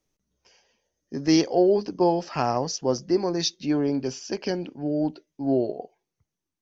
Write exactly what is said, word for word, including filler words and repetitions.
The old bath house was demolished during the Second World War.